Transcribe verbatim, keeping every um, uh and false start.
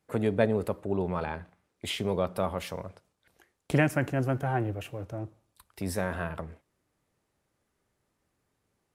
hogy ő benyúlt a pólóm alá, és simogatta a hasamat. kilencvenkilencben te hány éves voltál? tizenhárom.